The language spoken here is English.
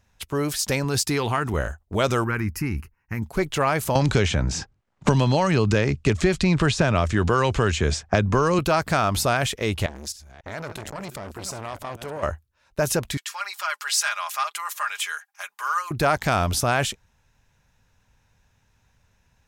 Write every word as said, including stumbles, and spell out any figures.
proof stainless steel hardware, weather-ready teak, and quick-dry foam cushions. For Memorial Day, get fifteen percent off your Burrow purchase at burrow.com slash ACAST and up to twenty-five percent off outdoor. That's up to twenty-five percent off outdoor furniture at burrow.com slash